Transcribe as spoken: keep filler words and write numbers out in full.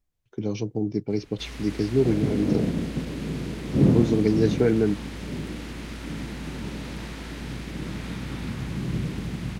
que l'argent pour des paris sportifs et des casinos revient à l'État, aux organisations elles-mêmes.